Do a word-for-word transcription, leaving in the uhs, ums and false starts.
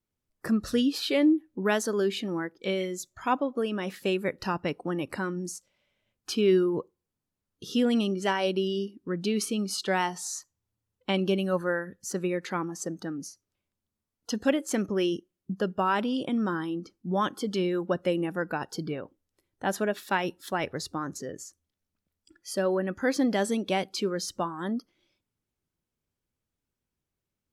Completion resolution work is probably my favorite topic when it comes to healing anxiety, reducing stress, and getting over severe trauma symptoms. To put it simply, the body and mind want to do what they never got to do. That's what a fight-flight response is. So when a person doesn't get to respond